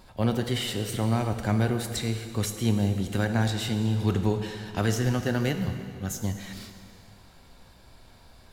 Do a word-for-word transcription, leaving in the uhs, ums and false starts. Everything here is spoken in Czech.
Ono totiž srovnávat kameru, střih, kostýmy, výtvarná řešení, hudbu a vyzvinout jenom jedno vlastně.